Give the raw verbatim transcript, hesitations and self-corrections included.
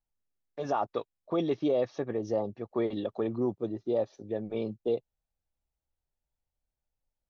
Esatto, quelle T F per esempio, quel, quel gruppo di T F ovviamente